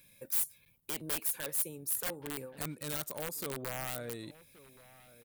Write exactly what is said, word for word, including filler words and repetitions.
It makes her seem so real. And and that's also why